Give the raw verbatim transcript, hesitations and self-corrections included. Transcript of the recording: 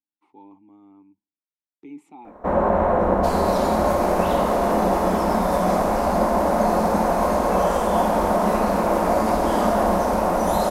forma pensada.